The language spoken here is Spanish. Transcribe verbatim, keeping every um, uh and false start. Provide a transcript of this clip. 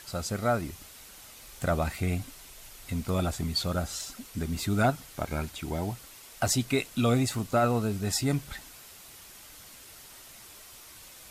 hacer radio. Trabajé en todas las emisoras de mi ciudad, Parral, Chihuahua. Así que lo he disfrutado desde siempre.